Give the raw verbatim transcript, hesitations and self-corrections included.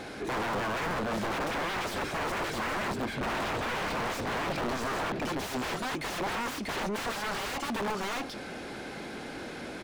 de Mauriac.